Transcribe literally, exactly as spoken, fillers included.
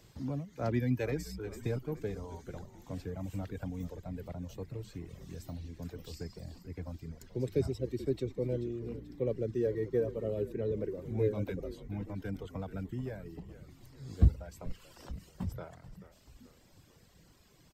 Bueno, ha habido interés, es cierto, pero, pero bueno, consideramos una pieza muy importante para nosotros y, y estamos muy contentos de que, de que continúe. ¿Cómo estáis satisfechos con, el, con la plantilla que queda para el final de mercado? Muy contentos, muy contentos con la plantilla y, y de verdad estamos... Está,